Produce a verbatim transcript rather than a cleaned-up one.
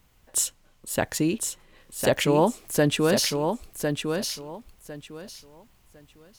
sexy, sexual, sensuous, sexual, sensuous, sensuous, sensuous.